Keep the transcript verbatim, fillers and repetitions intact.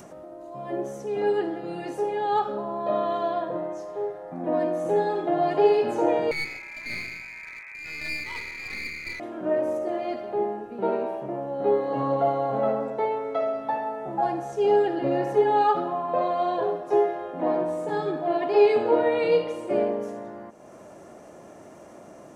Once you lose your heart, once somebody takes interested in before. Once you lose your heart, once somebody wakes it